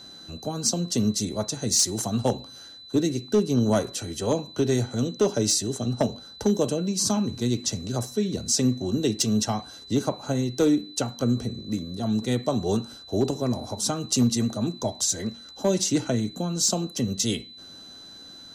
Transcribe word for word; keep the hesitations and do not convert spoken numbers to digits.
唔關心政治或者係小粉紅。佢哋亦都認為，除咗佢哋響都係小粉紅，通過咗呢三年嘅疫情以及非人性管理政策，以及係對習近平連任嘅不滿，好多個留學生漸漸咁覺醒，開始係關心政治。